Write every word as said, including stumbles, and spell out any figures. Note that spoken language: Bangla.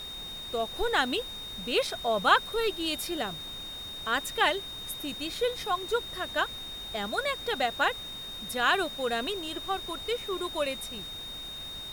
তখন আমি বেশ অবাক হয়ে গিয়েছিলাম! আজকাল স্থিতিশীল সংযোগ থাকা এমন একটা ব্যাপার যার ওপর আমি নির্ভর করতে শুরু করেছি।